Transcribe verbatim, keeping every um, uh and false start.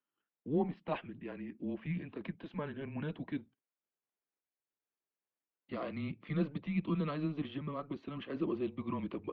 وهو مستحمل يعني. وفي انت اكيد تسمع عن الهرمونات وكده. يعني في ناس بتيجي تقول لي انا عايز انزل الجيم معاك بس انا مش عايز ابقى زي البيج رامي. طب